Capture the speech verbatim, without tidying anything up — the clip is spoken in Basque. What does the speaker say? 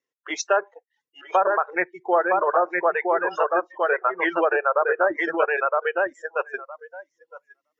pistak ipar magnetikoaren noranzkoarekin noranzkoaren angeluaren arabera izendatzen